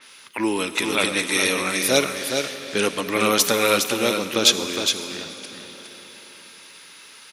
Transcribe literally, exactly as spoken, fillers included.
club el que lo tiene que organizar, pero Pamplona va a estar a la altura con toda seguridad.